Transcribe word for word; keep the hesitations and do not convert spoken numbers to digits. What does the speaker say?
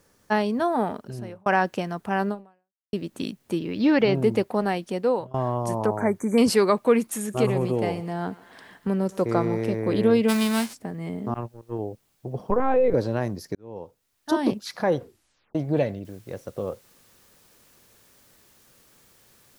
外のそういううん。ホラー系のパラノーマルアクティビティっていう幽霊出てうん。こないけど、ずっと怪ああ、奇現象が起こり続なるけるみたいほど。なものとかも結構いろいえろ見ましたね。なるほど。僕、ホラー映画じゃないんですけど、ちょっとはい。近いぐらいにいるやつだと、